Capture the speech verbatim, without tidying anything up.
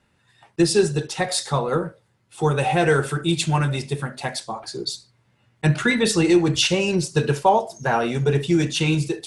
This is the text color for the header for each one of these different text boxes. And previously it would change the default value, but if you had changed it